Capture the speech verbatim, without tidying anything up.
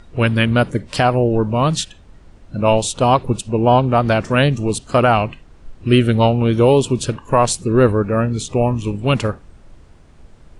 When they met, the cattle were bunched, and all stock which belonged on that range was cut out, leaving only those which had crossed the river during the storms of winter.